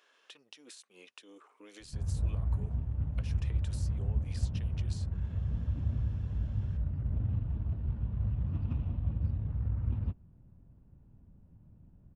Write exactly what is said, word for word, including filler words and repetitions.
It induced me to revisit Sulaco. I should hate to see all these changes.